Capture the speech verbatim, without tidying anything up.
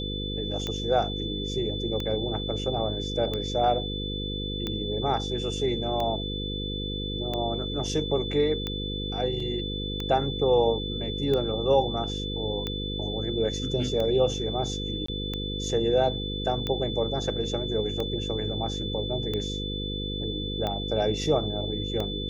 en la sociedad. Y sí, entiendo que algunas personas van a necesitar rezar y demás. Eso sí, no, no, no, no sé por qué hay tanto metido en los dogmas, o como por ejemplo la existencia de Dios y demás, y se le da tan poca importancia precisamente a lo que yo pienso que es lo más importante, que es la tradición en la religión.